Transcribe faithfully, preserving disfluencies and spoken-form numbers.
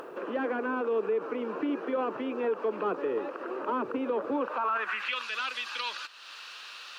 y ha ganado de principio a fin el combate. Ha sido justa la decisión del árbitro.